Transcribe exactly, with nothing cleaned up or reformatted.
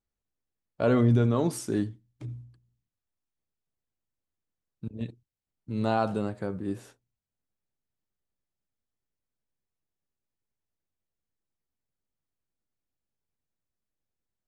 Cara, eu ainda não sei. Ne- Nada na cabeça.